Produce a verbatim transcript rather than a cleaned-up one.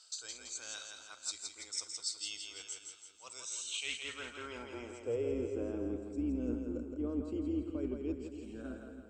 things. Uh, perhaps you can bring us up to speed with what is Shay Given doing these days. Uh, we've seen uh, you on T V quite a bit. Yeah.